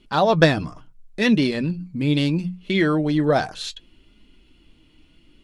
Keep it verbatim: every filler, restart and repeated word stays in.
Alabama, Indian, meaning here we rest.